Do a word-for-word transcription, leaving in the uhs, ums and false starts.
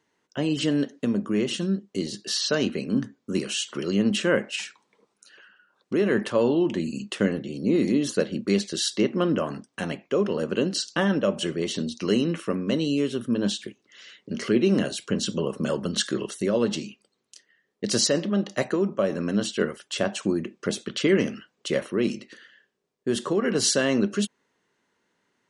Asian immigration is saving the Australian Church. Rader told Eternity News that he based his statement on anecdotal evidence and observations gleaned from many years of ministry, including as principal of Melbourne School of Theology. It's a sentiment echoed by the minister of Chatswood Presbyterian, Jeff Reid, who is quoted as saying the